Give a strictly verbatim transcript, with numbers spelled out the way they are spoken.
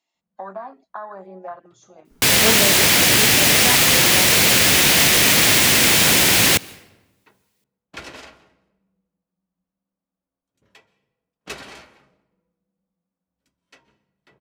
Orain hau egin behar duzue. Gure errepubliketara